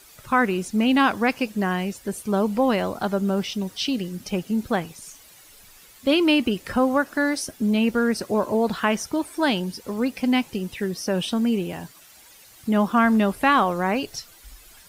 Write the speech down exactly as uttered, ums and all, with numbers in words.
Parties may not recognize the slow boil of emotional cheating taking place. They may be coworkers, neighbors, or old high school flames reconnecting through social media. No harm, no foul, right?